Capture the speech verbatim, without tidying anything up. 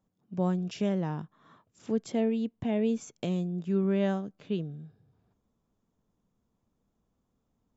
Bonjela Furtere Paris and Urea Cream